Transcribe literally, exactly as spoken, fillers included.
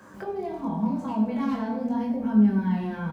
ก็มันยังขอห้องซ้อมไม่ได้แล้วมึงจะให้กูทำยังไงอ่ะ